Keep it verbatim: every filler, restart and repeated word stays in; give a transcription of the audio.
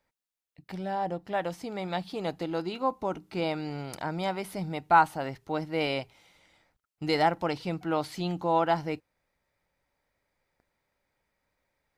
Claro, claro, sí, me imagino. Te lo digo porque mm, a mí a veces me pasa después de, de dar, por ejemplo, cinco horas de